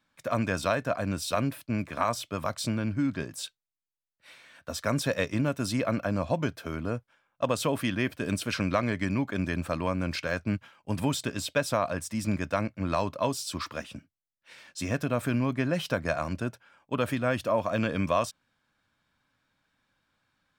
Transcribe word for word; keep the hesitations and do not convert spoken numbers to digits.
an der Seite eines sanften, grasbewachsenen Hügels. Das Ganze erinnerte sie an eine Hobbithöhle, aber Sophie lebte inzwischen lange genug in den verlorenen Städten und wusste es besser, als diesen Gedanken laut auszusprechen. Sie hätte dafür nur Gelächter geerntet oder vielleicht auch eine im wahrsten